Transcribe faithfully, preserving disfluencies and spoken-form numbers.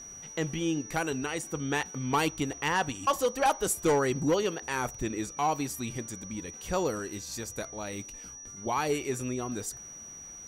and being kind of nice to Ma Mike and Abby. Also, throughout the story, William Afton is obviously hinted to be the killer. It's just that, like, why isn't he on this